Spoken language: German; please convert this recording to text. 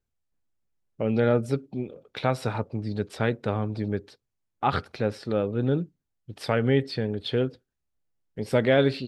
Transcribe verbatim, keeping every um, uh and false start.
Und in der siebten Klasse hatten die eine Zeit, da haben die mit Achtklässlerinnen, mit zwei Mädchen gechillt. Ich sage ehrlich,